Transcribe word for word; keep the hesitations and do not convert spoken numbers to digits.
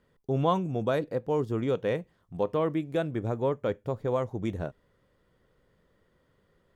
UMANG mobile এপৰ জৰিয়তে বতৰ বিজ্ঞান বিভাগৰ তথ্য সেৱাৰ সুবিধা